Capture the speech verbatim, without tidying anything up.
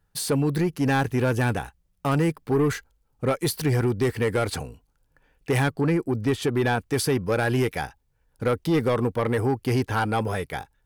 समुद्री किनारतिर जाँदा अनेक पुरुष र स्त्रीहरू देख्ने गर्छौँ। त्यहाँ कुनै उद्देश्यबिना त्यसै बरालिएका र के गर्नुपर्ने हो केही थाहा नभएका।